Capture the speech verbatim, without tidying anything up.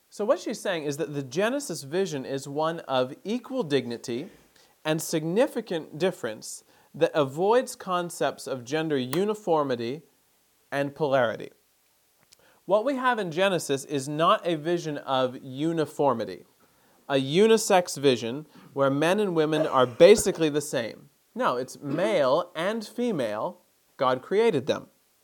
So what she's saying is that the Genesis vision is one of equal dignity and significant difference that avoids concepts of gender uniformity and polarity. What we have in Genesis is not a vision of uniformity, a unisex vision where men and women are basically the same. No, it's male and female. God created them.